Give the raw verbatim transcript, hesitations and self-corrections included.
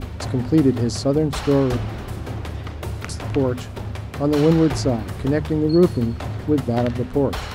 has completed his southern story porch on the windward side, connecting the roofing with that of the porch.